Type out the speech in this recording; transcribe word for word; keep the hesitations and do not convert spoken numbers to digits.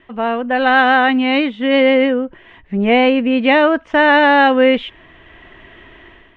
W oddalaniej żył, w niej widział cały świat.